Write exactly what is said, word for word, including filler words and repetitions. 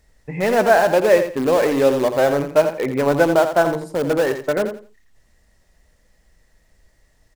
هنا بقى بدأت اللي هو ايه، يلا فاهم انت الجمدان بقى بتاع المسلسل بدأ يشتغل.